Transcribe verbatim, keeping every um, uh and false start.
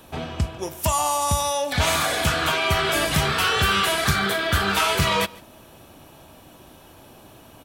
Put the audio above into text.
will fall.